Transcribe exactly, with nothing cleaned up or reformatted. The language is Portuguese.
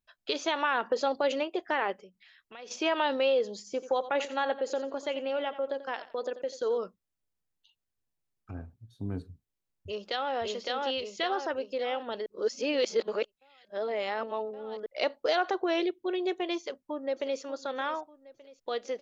Porque se amar, a pessoa não pode nem ter caráter. Mas se amar mesmo, se for apaixonada, a pessoa não consegue nem olhar pra outra, ca- pra outra pessoa. É, isso mesmo. Então, eu acho assim que se ela sabe que ele é uma. Se, se ela é uma. um- é- ela tá com ele por independência, por independência emocional. Pode ser